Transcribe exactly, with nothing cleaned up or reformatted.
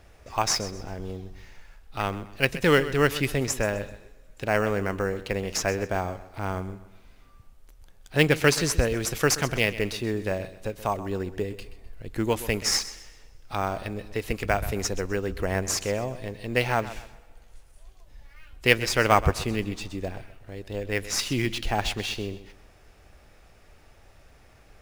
awesome. I mean, um, and I think there were there were a few things that that I really remember getting excited about. Um, I think the first is that it was the first company I'd been to that that thought really big. Right? Google thinks, uh, and they think about things at a really grand scale, and, and they have they have this sort of opportunity to do that. Right? They have, they have this huge cache machine.